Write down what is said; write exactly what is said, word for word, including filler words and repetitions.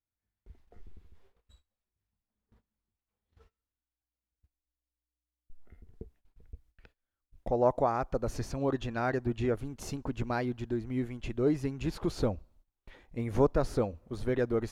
Coloco a ata da sessão ordinária do dia vinte e cinco de maio de dois mil e vinte e dois em discussão. Em votação, os vereadores